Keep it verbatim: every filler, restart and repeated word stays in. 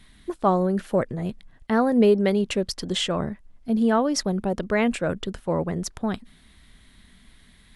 The following fortnight, Alan made many trips to the shore, and he always went by the branch road to the Four Winds Point.